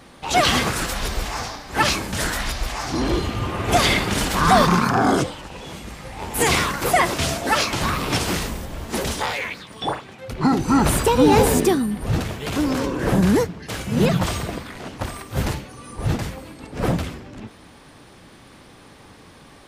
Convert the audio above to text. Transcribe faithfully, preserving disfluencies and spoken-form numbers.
Steady as stone. Huh? Yeah.